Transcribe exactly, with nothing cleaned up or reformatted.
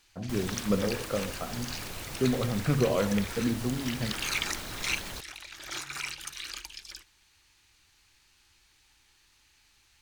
Làm gì mình đâu có cần phải cứ mỗi lần nó gọi mình sẽ đi đúng như thế.